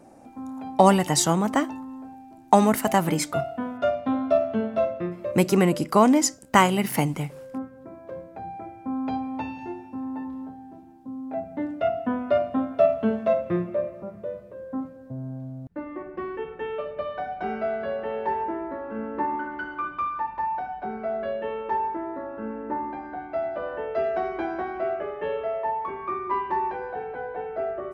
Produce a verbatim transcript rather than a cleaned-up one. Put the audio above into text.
Όλα τα σώματα όμορφα τα βρίσκω. Με κείμενο και εικόνες Tyler Fender.